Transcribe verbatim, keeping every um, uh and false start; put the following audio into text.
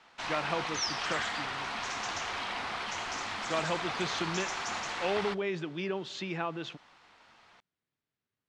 God, help us to trust you. God, help us to submit all the ways that we don't see how this works.